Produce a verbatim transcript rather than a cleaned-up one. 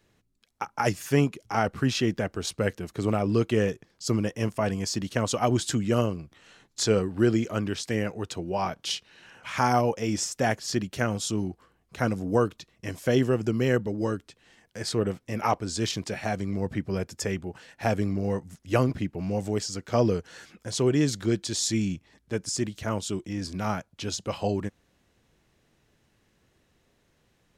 I think I appreciate that perspective, because when I look at some of the infighting in city council, I was too young to really understand or to watch how a stacked city council kind of worked in favor of the mayor, but worked as sort of in opposition to having more people at the table, having more young people, more voices of color. And so it is good to see that the city council is not just beholden